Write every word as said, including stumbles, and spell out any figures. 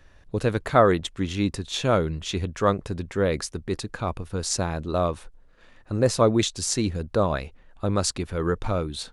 Whatever courage Brigitte had shown, she had drunk to the dregs the bitter cup of her sad love. Unless I wished to see her die, I must give her repose.